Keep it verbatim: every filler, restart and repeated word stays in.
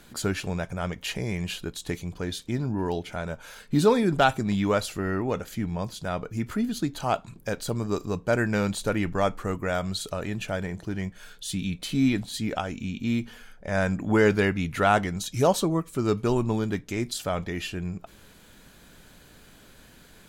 social and economic change that's taking place in rural China. He's only been back in the U S for, what, a few months now, but he previously taught at some of the, the better-known study abroad programs uh, in China, including C E T and C I E E, and Where There Be Dragons. He also worked for the Bill and Melinda Gates Foundation.